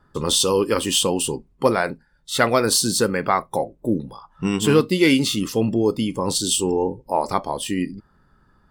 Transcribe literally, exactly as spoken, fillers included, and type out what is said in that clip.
什么时候要去搜索，不然相关的市政没办法巩固嘛。嗯，所以说第一个引起风波的地方是说，哦，他跑去